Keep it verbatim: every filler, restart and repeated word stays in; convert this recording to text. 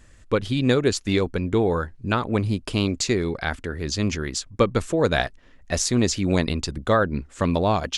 But he noticed the open door not when he came to after his injuries, but before that, as soon as he went into the garden from the lodge.